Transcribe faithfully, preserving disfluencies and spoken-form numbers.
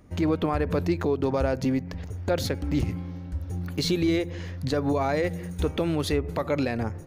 कि वो तुम्हारे पति को दोबारा जीवित कर सकती है। इसीलिए जब वो आए तो तुम उसे पकड़ लेना।